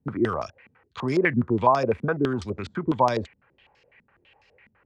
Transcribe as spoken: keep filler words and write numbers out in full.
era, created to provide offenders with a supervised